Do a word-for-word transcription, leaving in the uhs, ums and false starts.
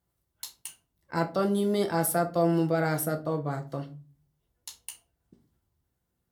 Atọ n'ime asatọ mụbara asatọ bụ atọ.